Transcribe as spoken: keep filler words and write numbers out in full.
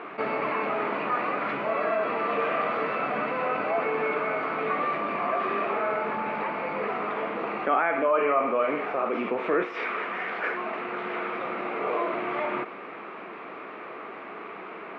No, I have no idea where I'm going, so how about you go first?